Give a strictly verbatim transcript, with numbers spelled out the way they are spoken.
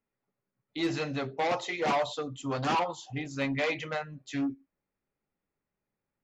Isn't the party also to announce his engagement to